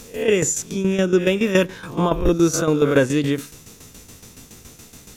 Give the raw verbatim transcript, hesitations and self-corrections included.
Fresquinha do Bem Viver, uma produção do Brasil de